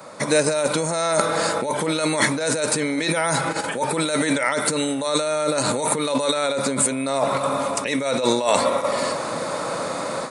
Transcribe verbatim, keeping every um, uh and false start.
محدثاتها وكل محدثة بدعة وكل بدعة ضلالة وكل ضلالة في النار. عباد الله،